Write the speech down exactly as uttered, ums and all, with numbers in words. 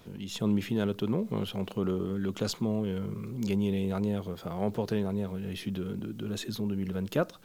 Ici en demi-finale à Thonon, c'est entre le, le classement euh, gagné l'année dernière, enfin remporté l'année dernière à l'issue de, de, de la saison deux mille vingt-quatre,